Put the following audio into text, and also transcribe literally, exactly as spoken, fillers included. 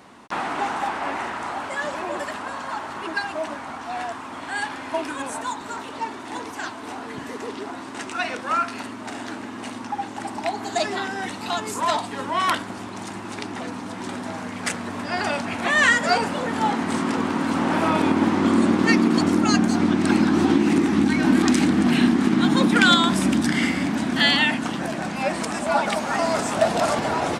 I'll hold your arse. There.